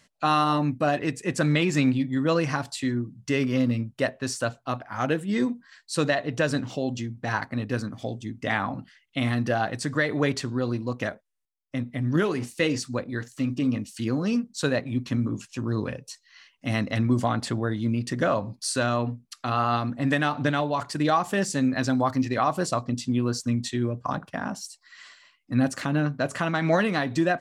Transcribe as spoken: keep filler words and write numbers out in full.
Um, but it's, it's amazing. You, you really have to dig in and get this stuff up out of you so that it doesn't hold you back and it doesn't hold you down. And uh, it's a great way to really look at and, and really face what you're thinking and feeling so that you can move through it and, and move on to where you need to go. So, um, and then I'll, then I'll walk to the office. And as I'm walking to the office, I'll continue listening to a podcast. And that's kind of, that's kind of my morning. I do that